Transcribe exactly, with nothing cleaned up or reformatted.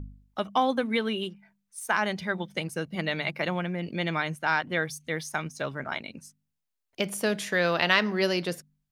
of all the really sad and terrible things of the pandemic, I don't want to min- minimize that. There's there's some silver linings. It's so true. And I'm really just